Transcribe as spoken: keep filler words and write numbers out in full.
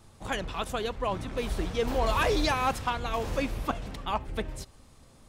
快点爬出来，要不然我就被水淹没了！哎呀，惨了，我被飞打飞起。